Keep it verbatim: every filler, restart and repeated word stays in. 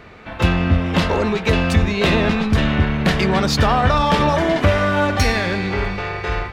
But when we get to the end, you want to start all over.